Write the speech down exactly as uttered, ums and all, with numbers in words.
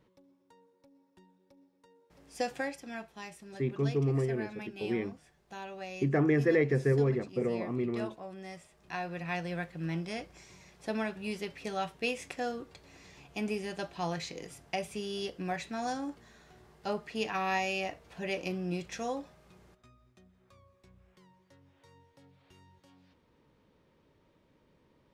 So first I'm going to apply some liquid sí, con latex mayonesa, around my nails. Bien. That way, y también se le echa cebolla, so pero a mí no me gusta. If you don't own this, I would highly recommend it. So I'm going to use a peel off base coat, and these are the polishes. S E Marshmallow, O P I Put It in Neutral.